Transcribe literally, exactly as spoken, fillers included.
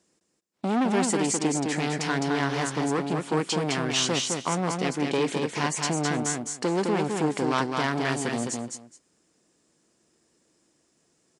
University student Tran Tanya has been working fourteen-hour shifts almost every day for the past two months, delivering food to lockdown residents.